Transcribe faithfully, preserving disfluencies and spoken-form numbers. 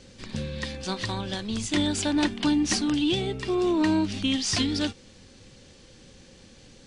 Enfants, la misère, ça n'a point de souliers pour enfiler sur